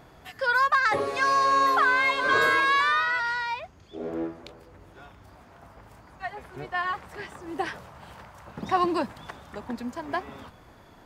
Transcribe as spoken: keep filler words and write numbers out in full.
그럼 안녕. 바이바이. 수고하셨습니다. 수고하셨습니다. 가봉군, 너 공 좀 찬다?